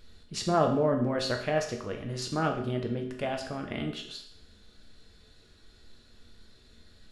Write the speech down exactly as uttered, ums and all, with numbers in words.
He smiled more and more sarcastically, and his smile began to make the Gascon anxious.